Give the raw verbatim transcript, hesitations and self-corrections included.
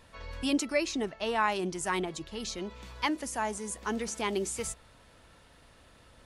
The integration of A I in design education emphasizes understanding systems